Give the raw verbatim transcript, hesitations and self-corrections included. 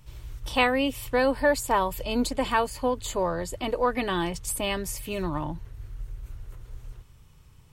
Carrie threw herself into the household chores and organized Sam's funeral.